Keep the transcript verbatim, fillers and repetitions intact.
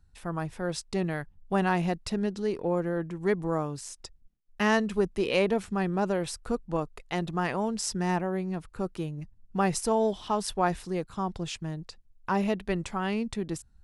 for my first dinner when I had timidly ordered rib roast, and with the aid of my mother's cookbook and my own smattering of cooking, my sole housewifely accomplishment, I had been trying to dis-